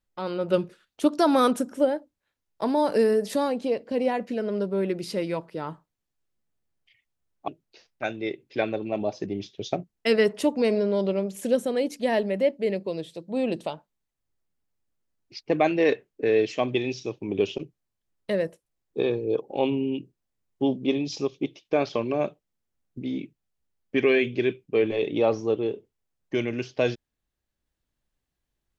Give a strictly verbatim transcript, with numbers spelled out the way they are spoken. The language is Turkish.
Anladım. Çok da mantıklı. Ama e, şu anki kariyer planımda böyle bir şey yok ya. Kendi planlarımdan bahsedeyim istiyorsan. Evet, çok memnun olurum. Sıra sana hiç gelmedi. Hep beni konuştuk. Buyur lütfen. İşte ben de e, şu an birinci sınıfım biliyorsun. Evet. E, on, bu birinci sınıf bittikten sonra bir büroya girip böyle yazları gönüllü staj